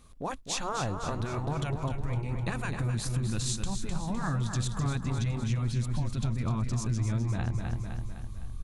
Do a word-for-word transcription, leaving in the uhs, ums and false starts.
What child under a modern upbringing ever goes through the stuffy horrors described in James Joyce's Portrait of the Artist as a young man?